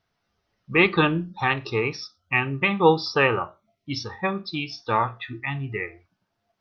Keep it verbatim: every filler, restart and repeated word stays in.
Bacon, pancakes, and mango salad is a healthy start to any day.